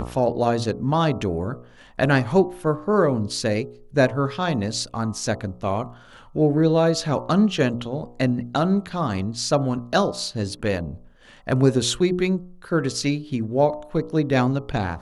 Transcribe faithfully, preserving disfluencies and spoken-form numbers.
The fault lies at my door, and I hope for her own sake that Her Highness, on second thought, will realize how ungentle and unkind someone else has been." And with a sweeping courtesy, he walked quickly down the path.